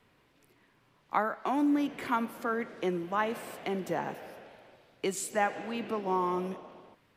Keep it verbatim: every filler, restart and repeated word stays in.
Our only comfort in life and death is that we belong